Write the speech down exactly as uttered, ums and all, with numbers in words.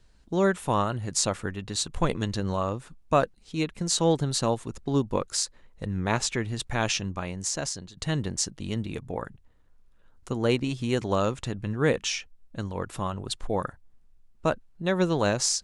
Lord Fawn had suffered a disappointment in love, but he had consoled himself with blue books and mastered his passion by incessant attendance at the India Board. The lady he had loved had been rich, and Lord Fawn was poor. But nevertheless,